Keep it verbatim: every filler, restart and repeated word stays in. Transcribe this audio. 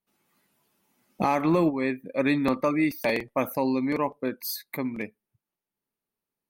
Arlywydd yr Unol Daleithiau Bartholomew Roberts Cymru.